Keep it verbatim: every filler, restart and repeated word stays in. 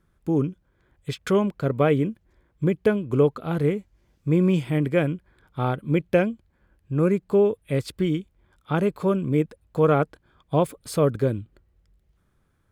ᱯᱩᱱ. ᱥᱴᱚᱨᱢ ᱠᱟᱨᱵᱟᱭᱤᱱ, ᱢᱤᱫᱴᱟᱝ ᱜᱞᱚᱠ ᱟᱨᱮ ᱢᱤᱢᱤ ᱦᱮᱱᱰᱜᱟᱱ ᱟᱨ ᱢᱤᱫᱴᱟᱝ ᱱᱚᱨᱤᱱᱠᱳ ᱮᱭᱤᱪ ᱯᱤ ᱟᱨᱮ ᱠᱷᱚᱱ ᱢᱤᱛ ᱠᱚᱨᱟᱛ ᱚᱯᱷ ᱥᱚᱴᱜᱟᱱ ᱾